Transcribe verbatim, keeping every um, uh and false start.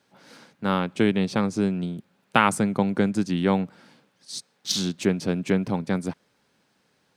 那就有点像是你大声公跟自己用纸卷成卷筒这样子。